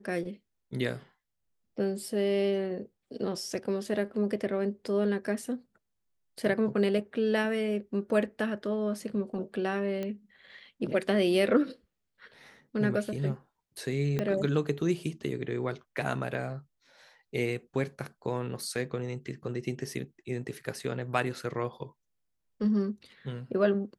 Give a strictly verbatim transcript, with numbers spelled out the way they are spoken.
calle. Ya. Entonces, no sé cómo será como que te roben todo en la casa. Será como ponerle clave, puertas a todo, así como con clave y puertas de hierro, Me una cosa así. imagino. Sí, Pero lo que tú dijiste, yo creo, igual cámara, eh, puertas con, no sé, con, identi- con distintas i- identificaciones, varios cerrojos. ujú. Mm. Igual